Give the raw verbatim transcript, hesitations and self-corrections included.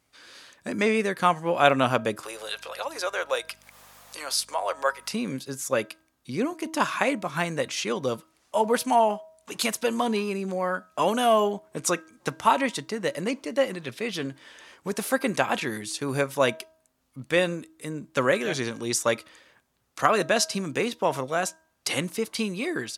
And maybe they're comparable. I don't know how big Cleveland is, but like all these other like, you know, smaller market teams, it's like you don't get to hide behind that shield of, oh, we're small, we can't spend money anymore. Oh no. It's like the Padres just did that, and they did that in a division with the freaking Dodgers, who have like been in the regular season at least like probably the best team in baseball for the last ten, fifteen years.